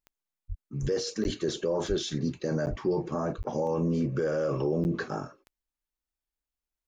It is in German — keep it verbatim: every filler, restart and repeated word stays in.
Westlich des Dorfes liegt der Naturpark Horní Berounka.